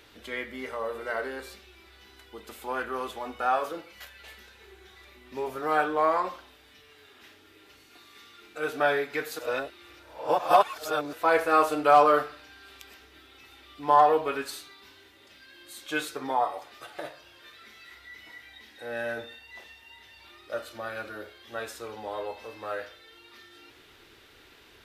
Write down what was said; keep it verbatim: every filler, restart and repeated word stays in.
J B, however that is, with the Floyd Rose one thousand. Moving right along. There's my Gibson uh, five thousand dollar model, but it's it's just the model. And that's my other nice little model of my